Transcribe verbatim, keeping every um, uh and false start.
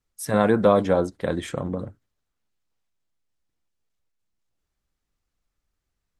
Senaryo daha cazip geldi şu an bana.